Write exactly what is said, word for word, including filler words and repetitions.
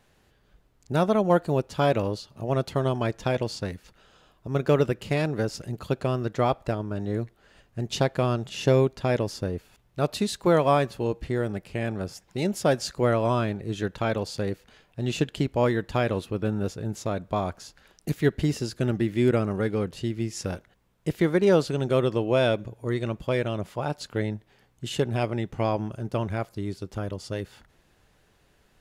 Now that I'm working with titles, I want to turn on my title safe. I'm going to go to the canvas and click on the drop down menu and check on Show Title Safe. Now two square lines will appear in the canvas. The inside square line is your title safe, and you should keep all your titles within this inside box if your piece is going to be viewed on a regular T V set. If your video is going to go to the web or you're going to play it on a flat screen, you shouldn't have any problem and don't have to use the title safe.